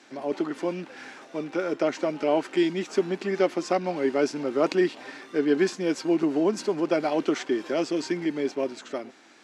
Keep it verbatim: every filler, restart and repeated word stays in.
Im Auto gefunden und äh, da stand drauf, geh nicht zur Mitgliederversammlung, ich weiß nicht mehr wörtlich, äh, wir wissen jetzt, wo du wohnst und wo dein Auto steht. Ja, so sinngemäß war das gestanden.